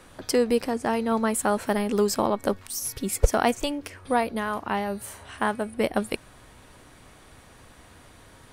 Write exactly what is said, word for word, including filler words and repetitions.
too, because I know myself and I lose all of those pieces. So I think right now I have have a bit of